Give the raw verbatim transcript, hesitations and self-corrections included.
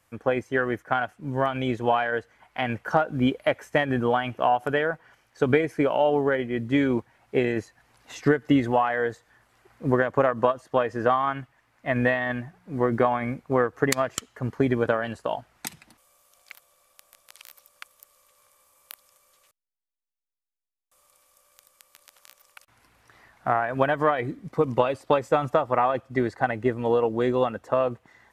in place here. We've kind of run these wires and cut the extended length off of there. So basically all we're ready to do is strip these wires. We're going to put our butt splices on, and then we're going, we're pretty much completed with our install. Alright, whenever I put butt splices on stuff, what I like to do is kind of give them a little wiggle and a tug.